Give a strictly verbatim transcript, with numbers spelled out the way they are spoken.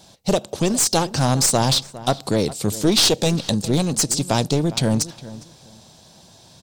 Hit up quince.com slash upgrade for free shipping and three sixty-five day returns.